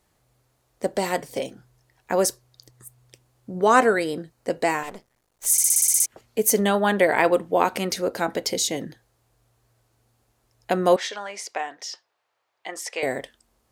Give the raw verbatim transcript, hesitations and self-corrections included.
the bad thing. I was watering the bad. It's a no wonder I would walk into a competition emotionally spent and scared.